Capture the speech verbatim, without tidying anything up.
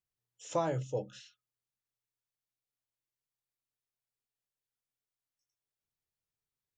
Firefox.